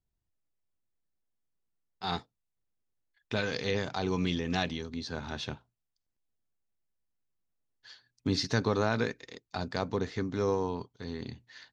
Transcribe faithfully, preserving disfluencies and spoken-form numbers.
Ah, claro, es algo milenario quizás allá. Me hiciste acordar, eh, acá por ejemplo, eh,